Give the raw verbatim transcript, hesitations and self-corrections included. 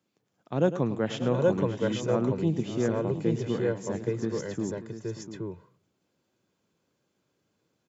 Other congressional Other committees congressional are looking to hear from Facebook executives too.